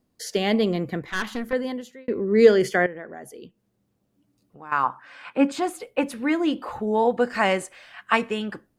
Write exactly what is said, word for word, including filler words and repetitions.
standing and compassion for the industry really started at Resy. Wow. It's just, it's really cool because I think